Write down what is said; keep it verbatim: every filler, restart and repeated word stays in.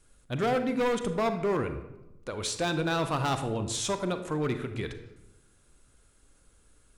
And round he goes to Bob Doran, that was standing out for half a one, sucking up for what he could get.